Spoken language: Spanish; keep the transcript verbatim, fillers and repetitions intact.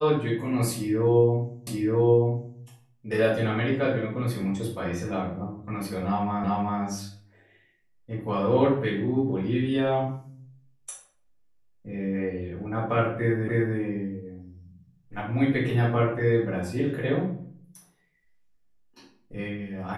yo he conocido, conocido de Latinoamérica, yo no conocí muchos países, la verdad. He conocido nada más, nada más Ecuador, Perú, Bolivia, eh, una parte de, de- una muy pequeña parte de Brasil, creo. Eh,